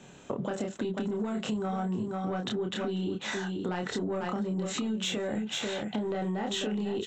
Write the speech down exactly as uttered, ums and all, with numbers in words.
what have we been working on, what would we like to work on in the future, and then naturally